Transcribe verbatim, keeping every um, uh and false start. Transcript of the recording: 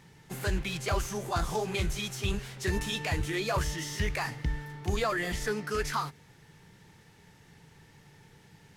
分比较舒缓，后面激情，整体感觉要史诗感，不要人声歌唱。